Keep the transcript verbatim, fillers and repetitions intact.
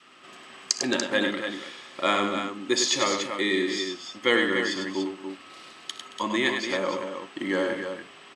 in that. Anyway, um, this chug is very, very simple. On the exhale, you go